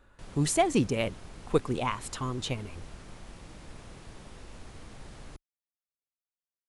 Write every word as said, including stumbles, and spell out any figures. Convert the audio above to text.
Who says he did? Quickly asked Tom Channing.